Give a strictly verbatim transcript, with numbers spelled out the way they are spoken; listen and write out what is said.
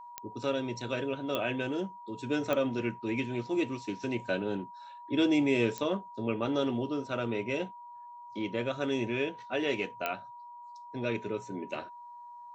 그 사람이 제가 이런 걸 한다는 걸 알면은 또 주변 사람들을 또 얘기 중에 소개해 줄 수 있으니까는 이런 의미에서 정말 만나는 모든 사람에게 이 내가 하는 일을 알려야겠다 생각이 들었습니다.